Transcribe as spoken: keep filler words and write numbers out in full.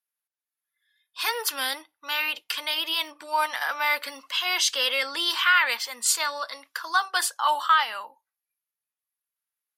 Hensman married Canadian-born American pair skater Lee Harris and settled in Columbus, Ohio.